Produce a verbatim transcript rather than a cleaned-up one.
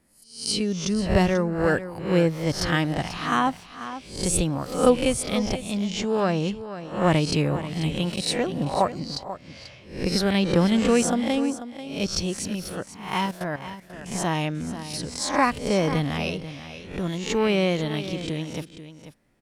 to do better work with the time that I have, to stay more focused, and to enjoy what I do. And I think it's really important, because when I don't enjoy something, it takes me forever, because I'm so distracted and I don't enjoy it, and I keep doing different